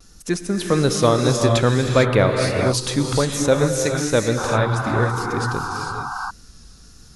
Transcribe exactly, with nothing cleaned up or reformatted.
Distance from the Sun is determined by Gauss. It was two point seven six seven times the Earth's distance.